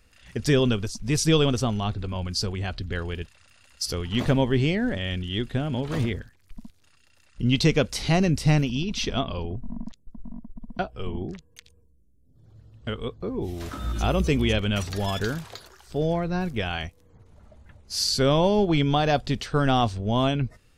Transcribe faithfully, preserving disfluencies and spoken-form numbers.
It's the only, this, this is the only one that's unlocked at the moment, so we have to bear with it. So you come over here, and you come over here. And you take up ten and ten each? Uh-oh. Uh-oh. Uh-oh. I don't think we have enough water for that guy. So we might have to turn off one